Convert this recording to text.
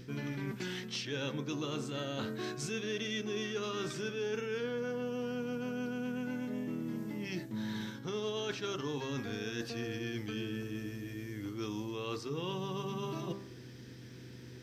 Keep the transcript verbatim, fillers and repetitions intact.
чем глаза звериные зверей, очарован этими глазами.